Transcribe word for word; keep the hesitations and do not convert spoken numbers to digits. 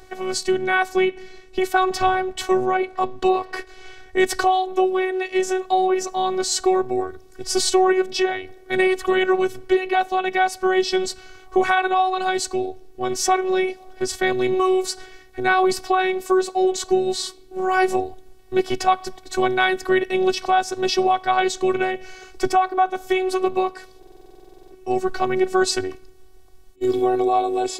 A student athlete, he found time to write a book. It's called The Win Isn't Always on the Scoreboard. It's the story of Jay, an eighth grader with big athletic aspirations who had it all in high school, when suddenly his family moves and now he's playing for his old school's rival. Mickey talked to a ninth grade English class at Mishawaka High School today to talk about the themes of the book, overcoming adversity. You learn a lot of lessons.